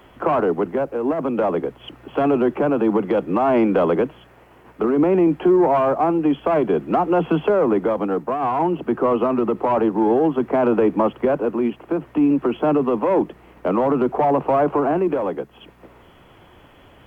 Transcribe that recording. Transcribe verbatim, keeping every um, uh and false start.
Carter would get eleven delegates. Senator Kennedy would get nine delegates. The remaining two are undecided, not necessarily Governor Brown's, because under the party rules, a candidate must get at least fifteen percent of the vote in order to qualify for any delegates.